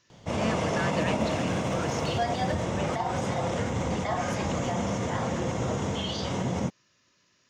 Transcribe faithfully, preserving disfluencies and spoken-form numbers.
Therefore, neither entering or escaping.